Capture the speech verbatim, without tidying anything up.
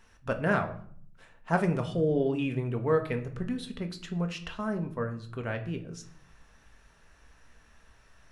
But now, having the whole evening to work in, the producer takes too much time for his good ideas.